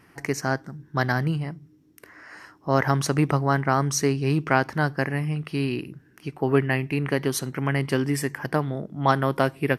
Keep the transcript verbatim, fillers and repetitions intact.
के साथ मनानी है। और हम सभी भगवान राम से यही प्रार्थना कर रहे हैं कि ये कोविड नाइन्टीन का जो संक्रमण है जल्दी से ख़त्म हो, मानवता की